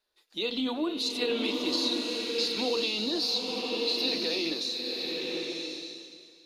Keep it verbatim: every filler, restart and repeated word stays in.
Yal yiwen s tirmit-is, s tmuɣli-ines, s tirga-ines.